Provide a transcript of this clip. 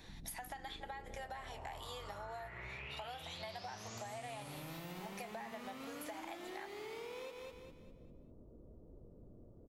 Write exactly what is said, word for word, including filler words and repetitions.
بس حاسه ان احنا بعد كده بقى هيبقى ايه اللي هو خلاص احنا هنا بقى في القاهره، يعني ممكن بقى لما نكون زهقانين